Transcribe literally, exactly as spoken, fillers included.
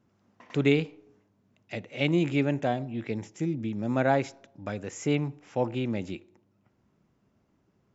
today, at any given time, you can still be mesmerised by the same foggy magic.